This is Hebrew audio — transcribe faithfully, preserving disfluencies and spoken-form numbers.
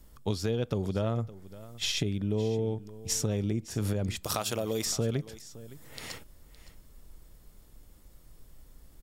עוזר את העובדה שהיא לא ישראלית והמשפחה שלה לא ישראלית?